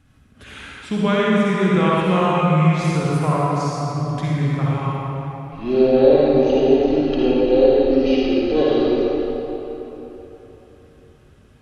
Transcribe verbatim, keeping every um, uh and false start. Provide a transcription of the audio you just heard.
सुबह वज़ीर दाखिला मीर सरफराज बूटी ने कहा,